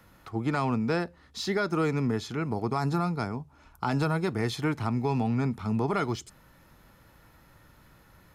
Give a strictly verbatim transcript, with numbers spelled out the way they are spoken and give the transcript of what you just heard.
독이 나오는데 씨가 들어있는 매실을 먹어도 안전한가요? 안전하게 매실을 담궈 먹는 방법을 알고 싶습니다.